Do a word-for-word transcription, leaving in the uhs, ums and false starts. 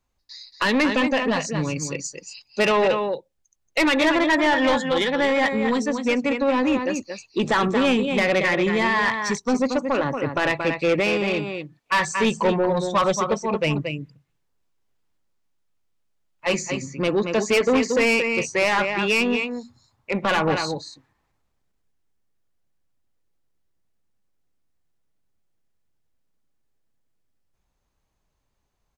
A mí me encantan las nueces, pero Emma, yo le agregaría los dos, yo le agregaría nueces bien trituraditas y también le agregaría chispas de chocolate para que quede así como suavecito por dentro. Ay, sí, me gusta si es dulce, que sea bien empalagoso.